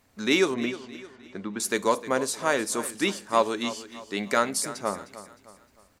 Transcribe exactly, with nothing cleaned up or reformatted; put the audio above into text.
Lehre mich, denn du bist der Gott meines Heils, auf dich harre ich den ganzen Tag.